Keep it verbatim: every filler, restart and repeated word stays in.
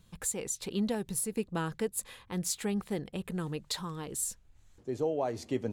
access to Indo-Pacific markets and strengthen economic ties. There's always given